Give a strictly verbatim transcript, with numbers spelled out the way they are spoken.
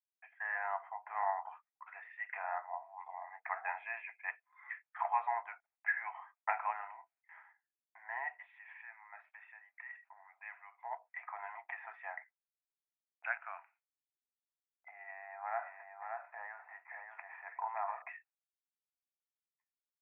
C'est un fantôme classique à mon, dans mon école d'ingé. J'ai fait trois ans de pure agronomie, mais j'ai fait ma spécialité en développement économique et social. D'accord. Et voilà, et voilà, période d'études, je l'ai fait au Maroc.